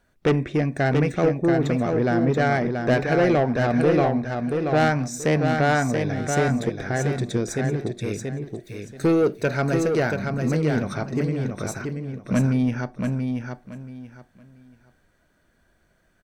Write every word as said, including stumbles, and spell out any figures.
เป็นเพียงการไม่เข้าคู่จังหวะเวลาไม่ได้แต่ถ้าได้ลองทำได้ลองทำได้ร่างเส้นร่างหลายๆเส้นสุดท้ายเราจะเจอเส้นที่ถูกเองคือจะทำอะไรสักอย่างไม่มีหรอกครับที่ไม่มีหรอกครับมันมีครับมันมีครับมันมีครับ